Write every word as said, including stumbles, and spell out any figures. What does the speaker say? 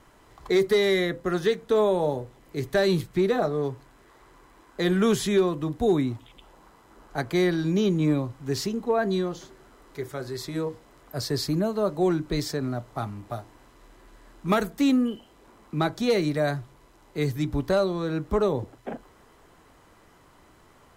Este proyecto está inspirado en Lucio Dupuy, aquel niño de cinco años que falleció asesinado a golpes en La Pampa. Martín Maquieira es diputado del P R O.